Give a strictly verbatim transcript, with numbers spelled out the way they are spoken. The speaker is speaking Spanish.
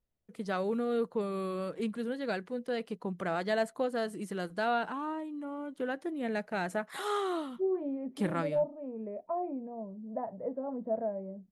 Que ya uno, co- incluso uno llegaba al punto de que compraba ya las cosas y se las daba. Ay, no, yo la tenía en la casa. ¡Ah! Uy, sí, ¡Qué eso era rabia! horrible. Ay, no, da, eso da mucha rabia.